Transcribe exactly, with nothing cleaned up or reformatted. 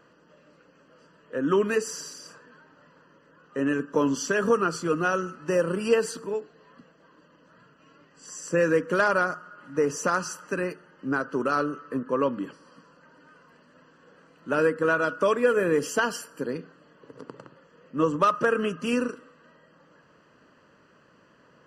El lunes, en el Consejo Nacional de Riesgo, se declara desastre natural en Colombia. La declaratoria de desastre nos va a permitir